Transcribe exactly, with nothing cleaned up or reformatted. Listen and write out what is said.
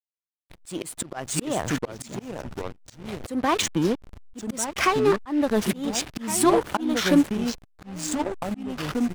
Sie ist sogar sehr speziell. Zum Beispiel gibt es keine andere Fee, die so viele Schimpfen